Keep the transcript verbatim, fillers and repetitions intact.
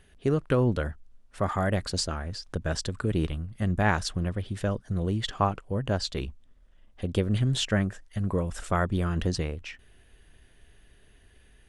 He looked older, for hard exercise, the best of good eating, and baths whenever he felt in the least hot or dusty, had given him strength and growth far beyond his age.